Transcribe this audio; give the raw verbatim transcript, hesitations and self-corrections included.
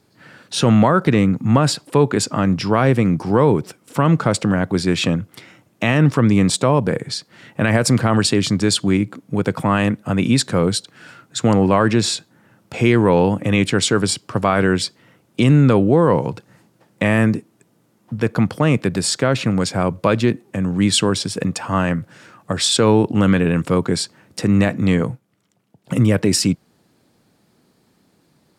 So marketing must focus on driving growth from customer acquisition and from the install base. And I had some conversations this week with a client on the East Coast who's one of the largest payroll and H R service providers in the world. And the complaint, the discussion was how budget and resources and time are so limited in focus to net new. And yet they see